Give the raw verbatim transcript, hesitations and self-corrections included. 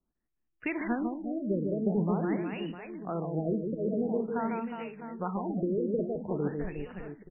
फिर हमने गर्दन घुमाई और राइट साइड में देखा, वहाँ दो जगह खड़े थे।